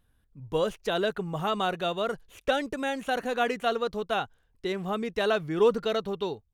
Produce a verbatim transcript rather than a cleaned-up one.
बसचालक महामार्गावर स्टंटमॅनसारखा गाडी चालवत होता तेव्हा मी त्याला विरोध करत होतो.